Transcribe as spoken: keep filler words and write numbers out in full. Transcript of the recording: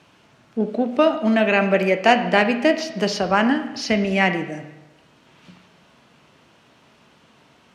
Ocupa una gran varietat d'hàbitats de sabana semiàrida.